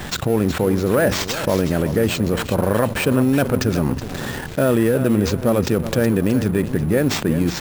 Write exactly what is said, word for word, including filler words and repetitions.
is calling for his arrest following allegations of corruption and nepotism. Earlier, the municipality obtained an interdict against the youth